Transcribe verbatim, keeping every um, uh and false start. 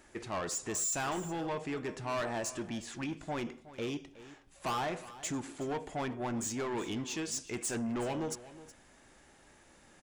guitars. The sound hole of your guitar has to be three point eight five to four point one zero inches. It's a normal